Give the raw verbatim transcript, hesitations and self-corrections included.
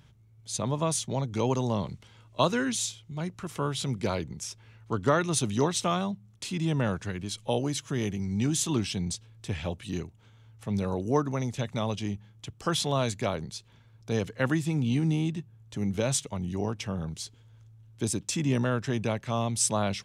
Some of us want to go it alone. Others might prefer some guidance. Regardless of your style, T D Ameritrade is always creating new solutions to help you. From their award-winning technology to personalized guidance, they have everything you need to invest on your terms. Visit T D Ameritrade dot com slash